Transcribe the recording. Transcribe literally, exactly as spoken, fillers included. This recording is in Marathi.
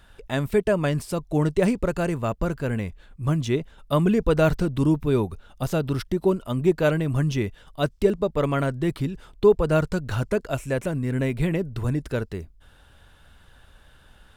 ॲम्फेटामाइन्सचा कोणत्याही प्रकारे वापर करणे म्हणजे अमली पदार्थ दुरुपयोग असा दृष्टिकोन अंगीकारणे म्हणजे अत्यल्प प्रमाणात देखील तो पदार्थ घातक असल्याचा निर्णय घेणे ध्वनित करते.